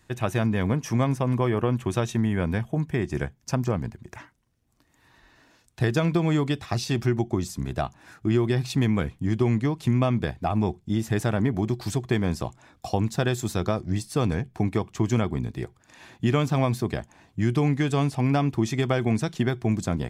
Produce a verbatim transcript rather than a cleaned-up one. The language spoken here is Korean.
자세한 내용은 중앙선거 여론조사심의위원회 홈페이지를 참조하면 됩니다. 대장동 의혹이 다시 불붙고 있습니다. 의혹의 핵심 인물 유동규, 김만배, 남욱 이 세 사람이 모두 구속되면서 검찰의 수사가 윗선을 본격 조준하고 있는데요. 이런 상황 속에 유동규 전 성남도시개발공사 기획본부장이